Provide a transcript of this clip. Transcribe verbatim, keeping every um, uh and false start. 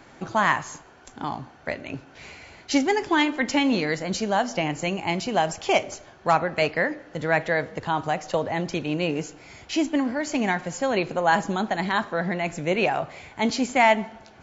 class. Oh, Brittany. She's been a client for ten years, and she loves dancing, and she loves kids. Robert Baker, the director of the complex, told M T V News, she's been rehearsing in our facility for the last month and a half for her next video. And she said,